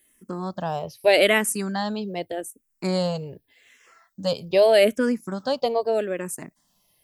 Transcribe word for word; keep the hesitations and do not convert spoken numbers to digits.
todo otra vez. Fue, era así una de mis metas en, de, yo de esto disfruto y tengo que volver a hacer.